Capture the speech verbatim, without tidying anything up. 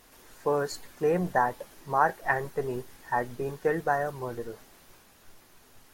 First claimed that Mark Antony had been killed by a murderer.